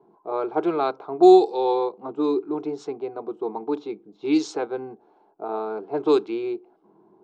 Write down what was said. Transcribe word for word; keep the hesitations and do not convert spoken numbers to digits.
Lhajunla Thangbo Ngaju Lungtin Sengken number two Mangbochi G seven Henzo D